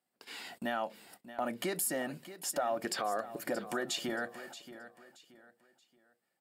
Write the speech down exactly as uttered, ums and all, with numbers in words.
Now, on a Gibson style guitar, we've got a bridge here.